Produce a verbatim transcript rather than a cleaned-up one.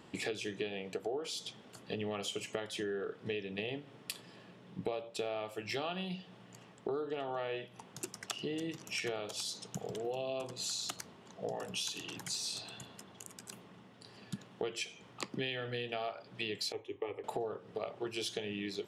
because you're getting divorced and you want to switch back to your maiden name. But uh, for Johnny, we're going to write, he just loves orange seeds, which may or may not be accepted by the court, but we're just going to use it